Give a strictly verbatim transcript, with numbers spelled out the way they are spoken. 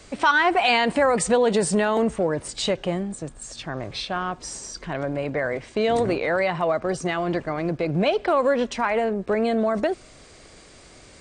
Five and Fair Oaks Village is known for its chickens, its charming shops, kind of a Mayberry feel. The area, however, is now undergoing a big makeover to try to bring in more business.